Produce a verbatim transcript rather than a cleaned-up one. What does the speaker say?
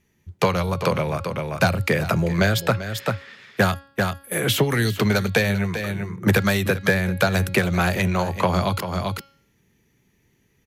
todella, todella, todella tärkeää mun mielestä. Ja, ja suuri juttu, mitä mä teen, teen mitä mä itse teen tällä hetkellä, mä en ole kauhean aktiivinen.